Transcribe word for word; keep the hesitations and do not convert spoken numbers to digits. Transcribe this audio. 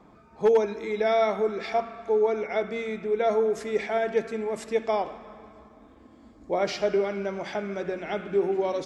هو الإله الحق والعبيد له في حاجة وافتقار، وأشهد أن محمدًا عبده ورسوله